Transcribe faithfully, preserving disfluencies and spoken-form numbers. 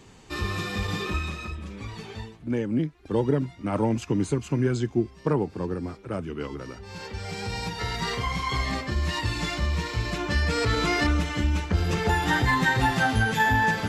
Dnevni program na romskom i srpskom jeziku prvog programa Radio Beograda.